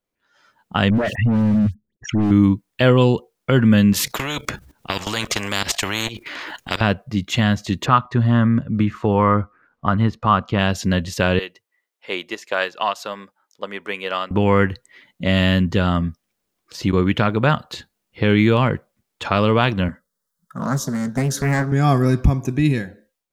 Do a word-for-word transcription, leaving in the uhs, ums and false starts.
I met him through Errol Erdman's group of LinkedIn Mastery. I've had the chance to talk to him before on his podcast, and I decided, hey, this guy is awesome. Let me bring it on board and um, see what we talk about. Here you are, Tyler Wagner. Awesome, man. Thanks for having me on. Really pumped to be here.